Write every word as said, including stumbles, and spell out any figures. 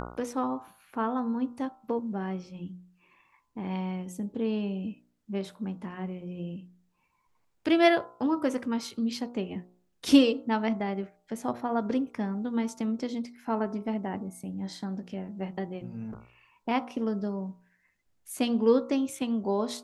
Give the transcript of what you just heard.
O pessoal fala muita bobagem. É, eu sempre vejo comentários de... Primeiro, uma coisa que mais me chateia, que, na verdade, o pessoal fala brincando, mas tem muita gente que fala de verdade, assim, achando que é verdadeiro. Hum. É aquilo do sem glúten, sem gosto,